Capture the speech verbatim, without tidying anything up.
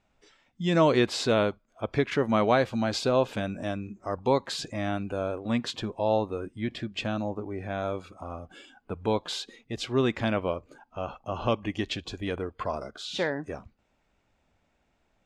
You know, it's uh, a picture of my wife and myself and, and our books and uh, links to all the YouTube channel that we have, uh, the books. It's really kind of a, a, a hub to get you to the other products. Sure. Yeah.